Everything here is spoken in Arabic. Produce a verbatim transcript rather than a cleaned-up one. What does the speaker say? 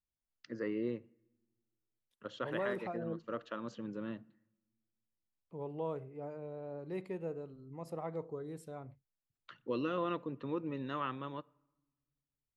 زي ايه؟ رشح لي والله حاجه كده، ما الحق. اتفرجتش على مصر من زمان. والله يعني آه، ليه كده؟ ده مصر حاجة كويسة يعني. والله وانا كنت مدمن نوعا ما مصر.